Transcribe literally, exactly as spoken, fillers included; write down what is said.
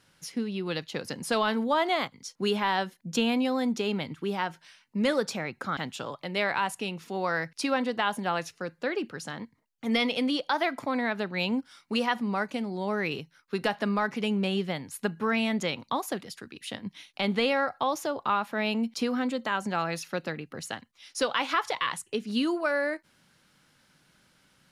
who you would have chosen. So on one end, we have Daniel and Damon. We have military potential, and they're asking for two hundred thousand dollars for thirty percent. And then in the other corner of the ring, we have Mark and Lori. We've got the marketing mavens, the branding, also distribution. And they are also offering two hundred thousand dollars for thirty percent. So I have to ask, if you were